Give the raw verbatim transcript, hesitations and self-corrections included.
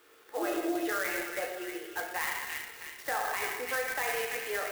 during the beauty of that. So I'm super excited to hear